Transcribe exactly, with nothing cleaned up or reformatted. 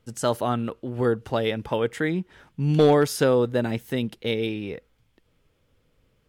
itself on wordplay and poetry more so than I think a